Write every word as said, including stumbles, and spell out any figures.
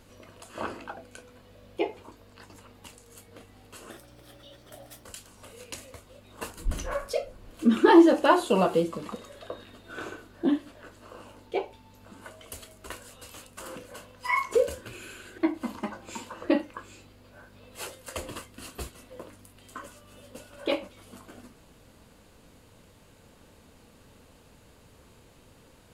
Yep. Ai sä tassulla pistät. Yep. Yep.